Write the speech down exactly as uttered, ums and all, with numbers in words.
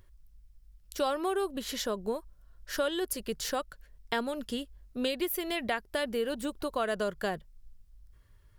চর্মরোগ বিশেষজ্ঞ, শল্যচিকিৎসক, এমনকী মেডিসিনের ডাক্তারদেরও যুক্ত করা দরকার